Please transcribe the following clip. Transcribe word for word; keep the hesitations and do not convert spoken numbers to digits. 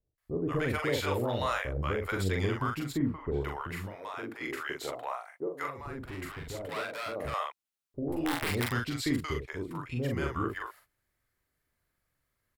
We're becoming, becoming self-reliant by investing in emergency food storage from My Patriot Supply. Go to my patriot supply dot com. Four-week emergency food kit for each member of your